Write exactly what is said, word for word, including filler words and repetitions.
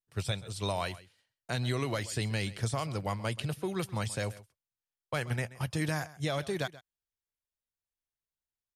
presenters live, and you'll always see me because I'm the one making a fool of myself. Wait a minute, I do that. Yeah, I do that.